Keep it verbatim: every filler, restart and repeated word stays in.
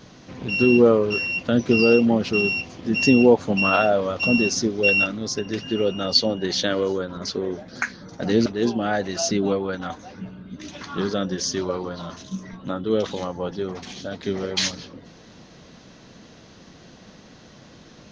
You do well. Thank you very much. Oh. The thing work for my eye. Oh. I can't they see well now. No say this period now sun they shine well well now. So I use, use my eye they see well well now. Use and they see well well now. Now do well for my body. Oh. Thank you very much.